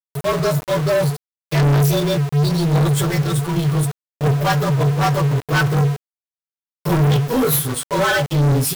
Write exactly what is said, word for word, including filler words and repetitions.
por dos por dos que almacene mínimo ocho metros cúbicos por cuatro por cuatro por cuatro con recursos. Ojalá que el municipio